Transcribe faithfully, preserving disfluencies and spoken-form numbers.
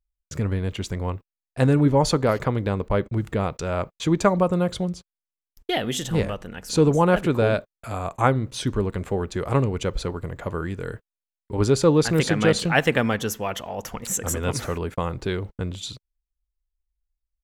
It's going to be an interesting one. And then we've also got coming down the pipe, we've got, uh, should we tell them about the next ones? Yeah, we should tell yeah. them about the next so ones. So the one That'd after cool. that, uh, I'm super looking forward to. I don't know which episode we're going to cover either. Was this a listener I think suggestion? I, might, I think I might just watch all twenty-six I mean, of that's them. Totally fine too. And just